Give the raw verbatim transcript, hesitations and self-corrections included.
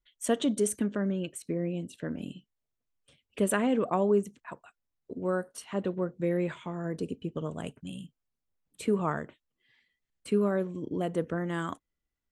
such a disconfirming experience for me, because I had always worked, had to work very hard to get people to like me. Too hard. Too hard led to burnout,